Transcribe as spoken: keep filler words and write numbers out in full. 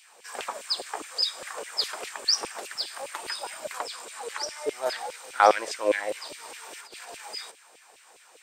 Oh, ini sungai.